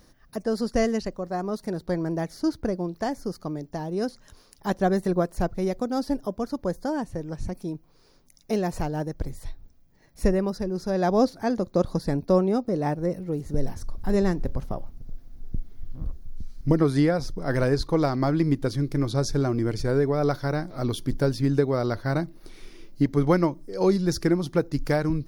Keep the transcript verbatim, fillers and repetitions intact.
A todos ustedes les recordamos que nos pueden mandar sus preguntas, sus comentarios a través del WhatsApp que ya conocen o, por supuesto, hacerlas aquí en la sala de prensa. Cedemos el uso de la voz al doctor José Antonio Velarde Ruiz Velasco. Adelante, por favor. Buenos días. Agradezco la amable invitación que nos hace la Universidad de Guadalajara al Hospital Civil de Guadalajara. Y pues bueno, hoy les queremos platicar un